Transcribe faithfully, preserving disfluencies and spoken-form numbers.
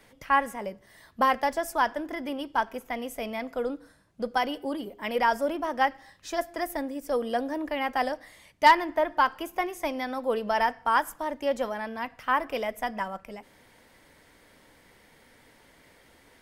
ठार झालेत। भारताच्या स्वातंत्र्य दिनी पाकिस्तानी सैन्यांकडून दुपारी उरी आणि राजौरी भागात शस्त्रसंधीचे उल्लंघन करण्यात आलं। त्यानंतर पाकिस्तानी सैन्यानं गोळीबारात पाच भारतीय जवानांना ठार केल्याचा दावा केलाय।